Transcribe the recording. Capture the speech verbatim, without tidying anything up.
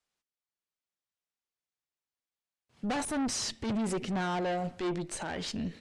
Was sind Babysignale, Babyzeichen?